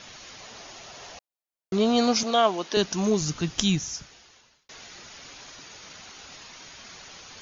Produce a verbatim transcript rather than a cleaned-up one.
Мне не нужна вот эта музыка, кис.